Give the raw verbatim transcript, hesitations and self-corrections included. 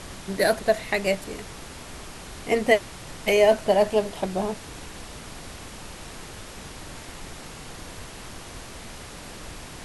دي اكتر حاجات يعني. انت ايه اكتر اكلة بتحبها؟